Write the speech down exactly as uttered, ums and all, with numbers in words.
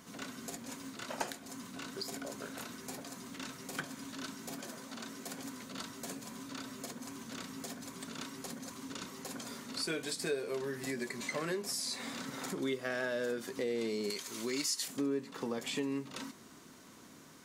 Just over. So just to overview the components, we have a waste fluid collection